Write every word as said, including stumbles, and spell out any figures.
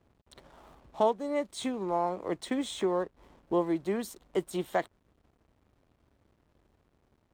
Holding it too long or too short will reduce its effectiveness.